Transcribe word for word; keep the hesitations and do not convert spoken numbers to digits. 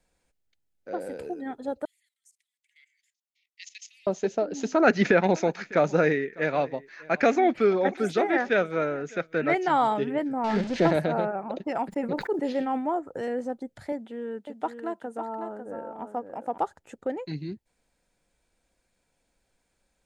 Ah, c'est trop Euh, bien. J'adore. ah, c'est ça, c'est ça la différence entre Casa et, et Rabat. À Casa, on peut, on Ah, tu peut jamais sais, faire euh, certaines mais non, activités. mais non, dis pas ça. On fait, on fait beaucoup d'événements. Moi, euh, j'habite près du, du parc là, Casa, euh, Enfa, Enfa Park, tu connais? Mhm.